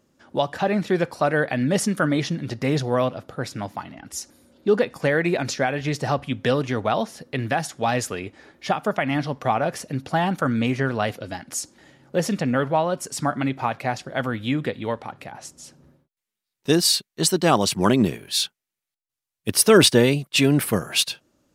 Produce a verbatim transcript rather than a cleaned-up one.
while cutting through the clutter and misinformation in today's world of personal finance. You'll get clarity on strategies to help you build your wealth, invest wisely, shop for financial products, and plan for major life events. Listen to NerdWallet's Smart Money Podcast wherever you get your podcasts. This is the Dallas Morning News. It's Thursday, June first.